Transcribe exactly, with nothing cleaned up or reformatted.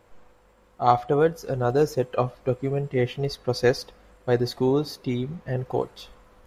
Afterwards, another set of documentation is processed by the school's team and coach.